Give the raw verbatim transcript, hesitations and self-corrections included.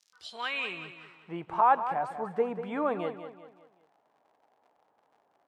playing the podcast. We're debuting it